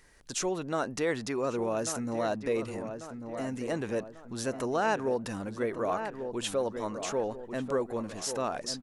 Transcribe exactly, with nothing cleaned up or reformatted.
The troll did not dare to do otherwise than the lad bade him, and the end of it was that the lad rolled down a great rock, which fell upon the troll and broke one of his thighs.